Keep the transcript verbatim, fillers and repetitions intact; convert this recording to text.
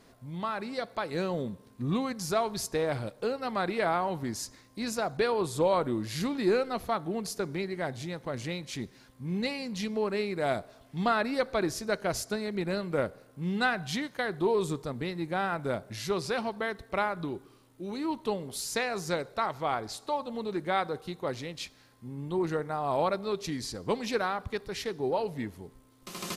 Maria Paião, Lourdes Alves Terra, Ana Maria Alves, Isabel Osório, Juliana Fagundes também ligadinha com a gente, Neide Moreira, Maria Aparecida Castanha Miranda, Nadir Cardoso também ligada, José Roberto Prado, Wilton César Tavares, todo mundo ligado aqui com a gente no Jornal A Hora da Notícia. Vamos girar porque chegou ao vivo.